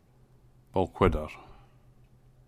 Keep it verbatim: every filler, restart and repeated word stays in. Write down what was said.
Balquidder.